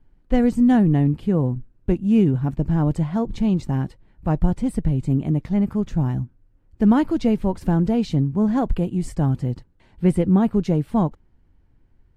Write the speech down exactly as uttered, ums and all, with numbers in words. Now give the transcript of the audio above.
There is no known cure, but you have the power to help change that by participating in a clinical trial. The Michael J. Fox Foundation will help get you started. Visit Michael J. Fox